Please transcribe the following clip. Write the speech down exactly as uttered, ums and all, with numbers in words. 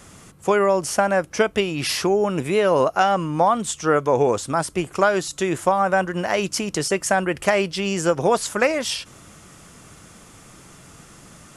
Four-year-old son of Trippy, Sean Veal, a monster of a horse, must be close to five hundred eighty to six hundred kilograms of horse flesh.